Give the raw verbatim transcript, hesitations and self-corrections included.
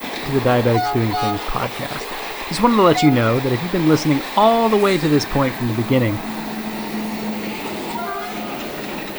to the Diabetic Stewing Things podcast. Just wanted to let you know that if you've been listening all the way to this point from the beginning,